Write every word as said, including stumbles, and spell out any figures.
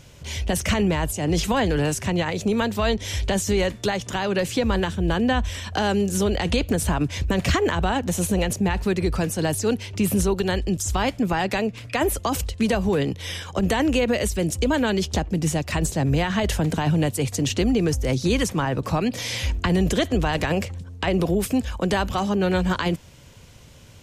Das kann Merz ja nicht wollen oder das kann ja eigentlich niemand wollen, dass wir gleich drei oder viermal nacheinander ähm, so ein Ergebnis haben. Man kann aber, das ist eine ganz merkwürdige Konstellation, diesen sogenannten zweiten Wahlgang ganz oft wiederholen. Und dann gäbe es, wenn es immer noch nicht klappt mit dieser Kanzlermehrheit von dreihundertsechzehn Stimmen, die müsste er jedes Mal bekommen, einen dritten Wahlgang einberufen und da braucht er nur noch ein